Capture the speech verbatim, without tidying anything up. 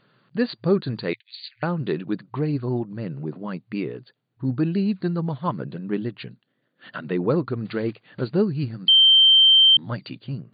This potentate was surrounded with grave old men with white beards, who believed in the Mohammedan religion, and they welcomed Drake as though he himself were a mighty king.